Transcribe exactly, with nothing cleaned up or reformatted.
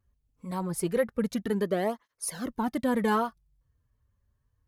நாம சிகரெட் பிடிச்சுட்டு இருந்தத சார் பாத்துட்டாருடா.